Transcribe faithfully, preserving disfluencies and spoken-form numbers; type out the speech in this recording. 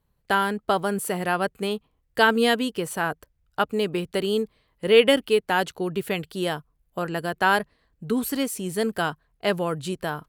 تان پون سہراوت نے کامیابی کے ساتھ اپنے بہترین ریڈر کے تاج کو ڈیفینڈ کیا اور لگاتار دوسرے سیزن کا ایوارڈ جیتا۔